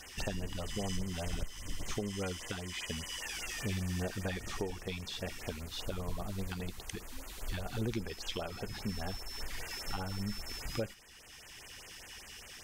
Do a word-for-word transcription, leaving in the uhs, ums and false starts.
Senegal won their full rotation in about fourteen seconds, so I think I need to be uh, a little bit slower than that. Um, but